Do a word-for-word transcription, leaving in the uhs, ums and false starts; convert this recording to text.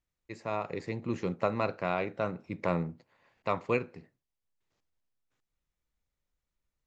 esa, esa inclusión tan marcada y tan, y tan, tan fuerte.